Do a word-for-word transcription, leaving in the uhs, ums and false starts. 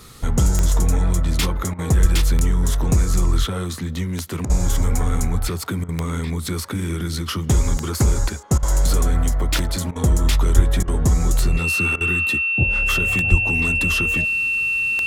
Блузку, молоді з бабками дядяться нюску. Не залишаю слідів, містер Мус. Ми маємо цацки, ми маємо зв'язки. Ризик, що вдягнуть браслети. Зелені в пакеті з малою в кареті. Робимо це на сигареті. В шафі документи, в шафі